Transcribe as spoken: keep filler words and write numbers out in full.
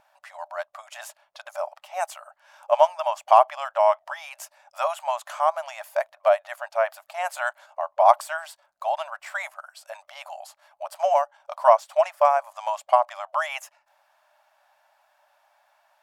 purebred pooches to develop cancer. Among the most popular dog breeds, those most commonly affected by different types of cancer are boxers, golden retrievers, and beagles. What's more, across twenty-five of the most popular breeds,